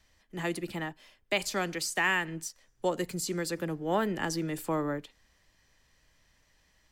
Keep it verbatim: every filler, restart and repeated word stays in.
And how do we kind of better understand what the consumers are going to want as we move forward?